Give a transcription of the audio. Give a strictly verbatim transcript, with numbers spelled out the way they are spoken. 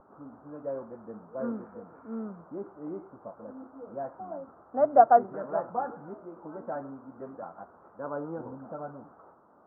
nedda kazi